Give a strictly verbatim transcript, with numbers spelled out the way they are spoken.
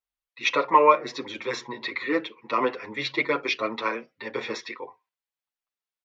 Die Stadtmauer ist im Südwesten integriert und damit ein wichtiger Bestandteil der Befestigung.